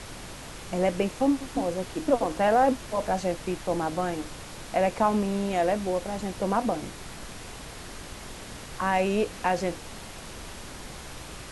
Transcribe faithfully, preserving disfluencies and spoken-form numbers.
Ela é bem famosa aqui. Pronto, ela é boa pra gente tomar banho. Ela é calminha, ela é boa pra gente tomar banho. Aí a gente